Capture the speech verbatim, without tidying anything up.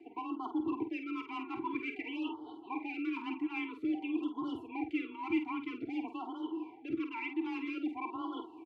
badan baa ku turbatay lama qaar dadka wixii kiciyay marka annaga hantida ayna soo qiimo guraysa markii laba iyo toban dukaan ka soo xiray dhibka dhacay dibaad iyo fara badan